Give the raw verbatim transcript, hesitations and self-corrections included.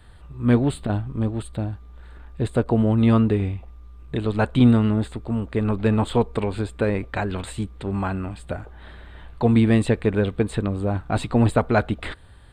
me gusta, me gusta esta como unión de, de los latinos, ¿no? Esto como que nos, de nosotros, este calorcito humano, esta convivencia que de repente se nos da, así como esta plática.